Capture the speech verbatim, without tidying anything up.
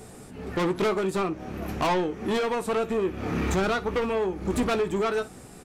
पवित्र करिछन। आउ ई अवसर थी छेरा कुटुंब कुचिपाली जुगार